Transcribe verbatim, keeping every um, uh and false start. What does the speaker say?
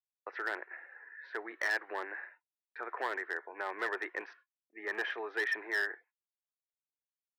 Let's run it. So we add one to the quantity variable. Now remember the inst the initialization here